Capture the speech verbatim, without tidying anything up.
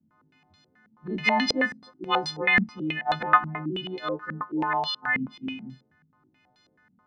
The dentist was ranting about my mediocre oral hygiene.